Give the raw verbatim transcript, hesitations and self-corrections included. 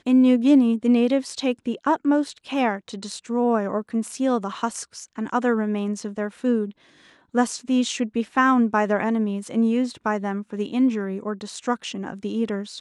In New Guinea, the natives take the utmost care to destroy or conceal the husks and other remains of their food, lest these should be found by their enemies and used by them for the injury or destruction of the eaters.